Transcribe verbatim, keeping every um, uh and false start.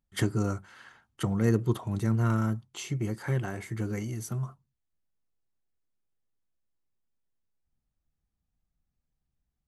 这个种类的不同，将它区别开来，是这个意思吗？